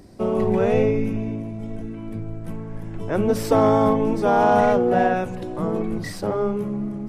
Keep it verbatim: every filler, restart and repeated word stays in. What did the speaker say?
away, and the songs are left unsung.